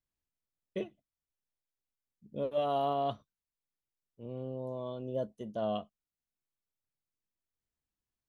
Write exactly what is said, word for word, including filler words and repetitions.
えうわー、うーん、苦手だ。